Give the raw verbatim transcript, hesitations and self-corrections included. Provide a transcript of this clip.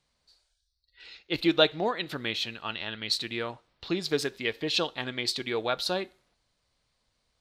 If you'd like more information on Anime Studio, please visit the official Anime Studio website